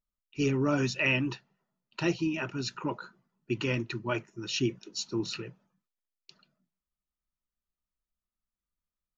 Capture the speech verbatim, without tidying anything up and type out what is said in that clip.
He arose and, taking up his crook, began to wake the sheep that still slept.